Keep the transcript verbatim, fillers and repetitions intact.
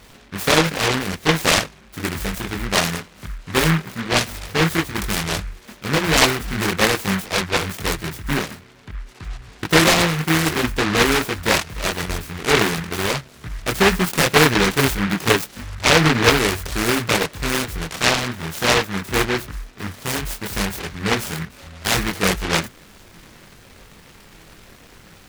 Install an oil in the first app to get a sense of your environment. Then, if you want, closer to the camera, and then the eye can get a better sense of what Inspector is feeling. The third element here is the layers of depth, as I mentioned earlier in the video. I chose this step earlier personally because all the layers created by the plants and the clouds and the cells and the tables enhance the sense of motion as you go through them.